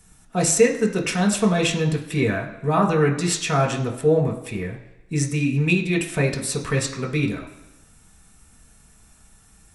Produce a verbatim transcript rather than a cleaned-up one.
I said that the transformation into fear, rather a discharge in the form of fear, is the immediate fate of suppressed libido.